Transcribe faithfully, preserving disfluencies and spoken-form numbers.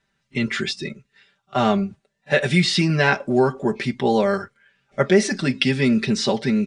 Interesting. Um, have you seen that work where people are are basically giving consulting